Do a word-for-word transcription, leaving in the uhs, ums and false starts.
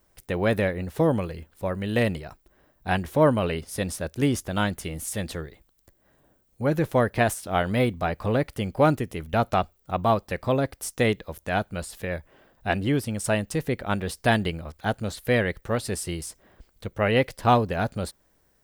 the weather informally for millennia, and formally since at least the nineteenth century. Weather forecasts are made by collecting quantitative data about the collect state of the atmosphere and using a scientific understanding of atmospheric processes to project how the atmosphere